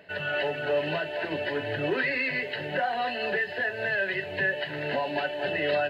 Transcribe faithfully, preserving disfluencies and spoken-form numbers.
ඔබ මතු පුදුයි දහම් දෙසන විට මමත් නිවන්